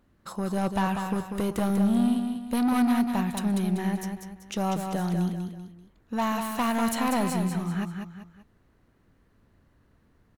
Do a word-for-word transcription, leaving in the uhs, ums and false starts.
خدا بر خود بدانی بماند بر تو نعمت جاودانی و فراتر از اینها